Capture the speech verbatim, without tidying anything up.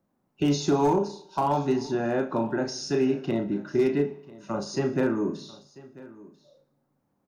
He shows how visual complexity can be created from simple rules.